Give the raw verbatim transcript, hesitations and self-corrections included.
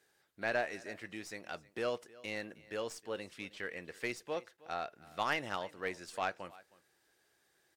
Meta is introducing a built-in bill splitting feature into Facebook. Uh, Vine Health raises five point